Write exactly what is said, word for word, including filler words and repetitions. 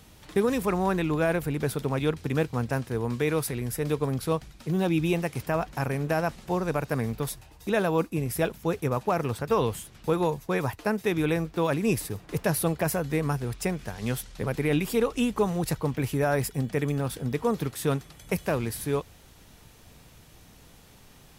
Según informó en el lugar Felipe Sotomayor, primer comandante de bomberos, el incendio comenzó en una vivienda que estaba arrendada por departamentos y la labor inicial fue evacuarlos a todos. El fuego fue bastante violento al inicio. Estas son casas de más de ochenta años, de material ligero y con muchas complejidades en términos de construcción, estableció